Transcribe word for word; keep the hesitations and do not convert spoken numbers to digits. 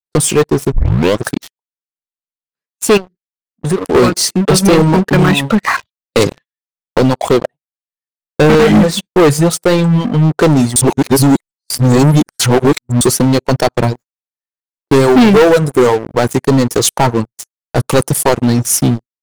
estão sujeitas a mortes. Sim. Depois, eles têm uma, nunca mais pagar. É. Ou não correr bem. Uh, mas depois, eles têm um, um mecanismo. Se fosse a minha conta a prazo. Que é o hum. Go and Grow. Basicamente, eles pagam a plataforma em si.